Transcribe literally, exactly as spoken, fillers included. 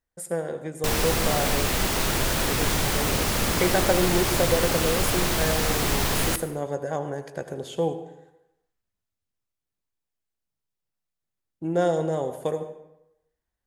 Essa visão que eu falo, a gente também quem tá fazendo muito isso agora também, assim, é o System Nova Down, né, que tá tendo show. Não, não, foram